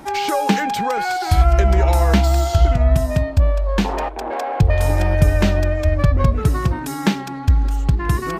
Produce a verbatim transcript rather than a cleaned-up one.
Show interest in the arts.